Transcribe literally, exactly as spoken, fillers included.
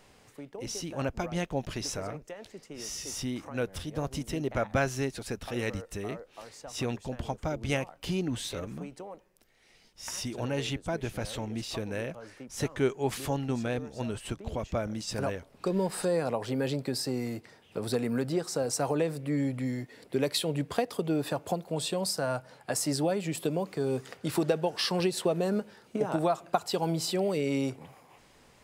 Et si on n'a pas bien compris ça, si notre identité n'est pas basée sur cette réalité, si on ne comprend pas bien qui nous sommes, si on n'agit pas de façon missionnaire, c'est qu'au fond de nous-mêmes, on ne se croit pas missionnaire. Alors, comment faire? Alors j'imagine que c'est, vous allez me le dire, ça, ça relève du, du, de l'action du prêtre de faire prendre conscience à, à ses ouailles justement qu'il faut d'abord changer soi-même pour pouvoir partir en mission et...